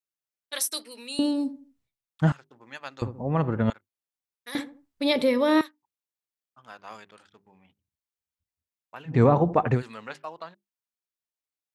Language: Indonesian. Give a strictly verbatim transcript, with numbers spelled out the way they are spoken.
Restu Bumi. Nah, Restu Bumi apa tuh? Aku malah baru dengar. Hah? Punya Dewa. Oh, nggak tahu itu Restu Bumi. Paling Dewa aku Pak Dewa sembilan belas aku tanya.